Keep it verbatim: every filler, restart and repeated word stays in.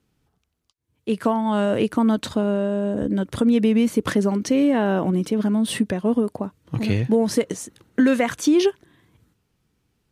Et quand, euh, et quand notre, euh, notre premier bébé s'est présenté, euh, on était vraiment super heureux, quoi. Okay. Bon, c'est, c'est le vertige